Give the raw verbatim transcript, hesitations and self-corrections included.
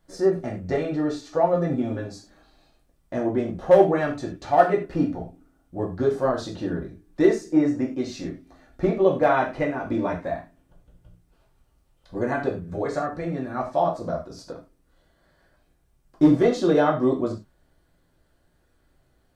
and dangerous, stronger than humans, and we're being programmed to target people. We're good for our security. This is the issue. People of God cannot be like that. We're going to have to voice our opinion and our thoughts about this stuff. Eventually, our group was